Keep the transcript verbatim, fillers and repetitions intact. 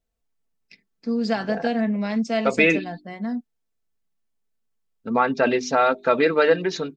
तू ज्यादातर हनुमान चालीसा कबीर, चलाता है ना। हनुमान चालीसा, कबीर भजन भी सुन